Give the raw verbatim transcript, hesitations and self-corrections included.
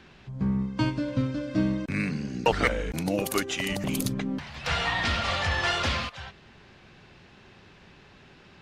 Hmm, okay, mon petit Link.